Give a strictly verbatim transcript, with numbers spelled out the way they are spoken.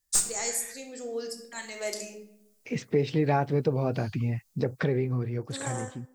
Ice cream rolls बनाने वाली। Specially रात में तो बहुत आती हैं जब क्रेविंग हो रही हो कुछ खाने हाँ, की.